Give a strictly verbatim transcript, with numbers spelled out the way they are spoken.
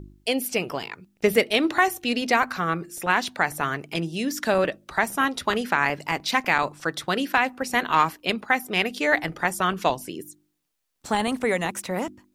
Instant glam. Visit impressbeauty.com slash presson and use code presson twenty-five at checkout for twenty-five percent off Impress manicure and press-on falsies. Planning for your next trip?